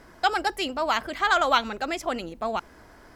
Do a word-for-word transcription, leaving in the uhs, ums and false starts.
ก็มันก็จริงปะวะคือถ้าเราระวังมันก็ไม่ชนอย่างนี้ปะวะ